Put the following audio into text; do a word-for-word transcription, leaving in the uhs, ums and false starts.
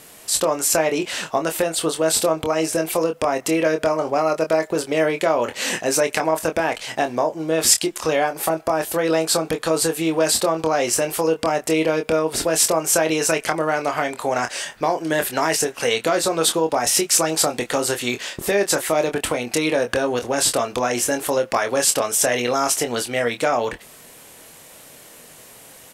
on the Sadie. On the fence was West on Blaze, then followed by Dido Bell, and well at the back was Mary Gold as they come off the back, and Molten Murph skipped clear out in front by three lengths on Because of You, West on Blaze, then followed by Dido Bell, West on Sadie as they come around the home corner. Molten Murph nice and clear, goes on to score by six lengths on Because of You. Third's a photo between Dido Bell with West on Blaze, then followed by West on Sadie. Last in was Mary Gold.